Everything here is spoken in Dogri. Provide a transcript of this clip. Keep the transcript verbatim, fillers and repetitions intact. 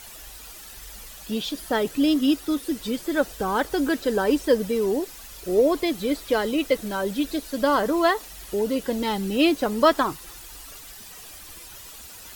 किश साइकलें गी तुस जिस रफ्तार तगर चलाई सकदे ओ, ओह् ते जिस चाल्ली टैक्नालोजी च सुधार होआ ऐ, ओह्दे कन्नै में चंभत आं।